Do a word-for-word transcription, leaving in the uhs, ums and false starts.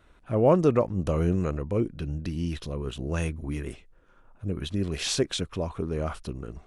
I wandered up and down and about Dundee till I was leg-weary, and it was nearly six o'clock of the afternoon.